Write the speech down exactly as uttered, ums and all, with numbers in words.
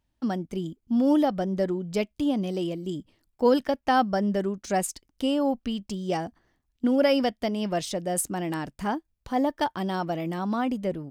ಪ್ರಧಾನಮಂತ್ರಿ ಮೂಲ ಬಂದರು ಜಟ್ಟಿಯ ನೆಲೆಯಲ್ಲಿ ಕೋಲ್ಕತಾ ಬಂದರು ಟ್ರಸ್ಟ್ ಕೆಓಪಿಟಿ ಯ ನೂರೈವತ್ತನೇ ವರ್ಷದ ಸ್ಮರಣಾರ್ಥ ಫಲಕ ಅನಾವರಣ ಮಾಡಿದರು.